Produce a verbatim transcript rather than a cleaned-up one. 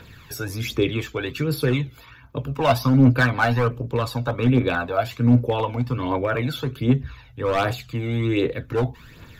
essas histerias coletivas, isso aí a população não cai mais, a população está bem ligada. Eu acho que não cola muito não. Agora isso aqui eu acho que é preocupante.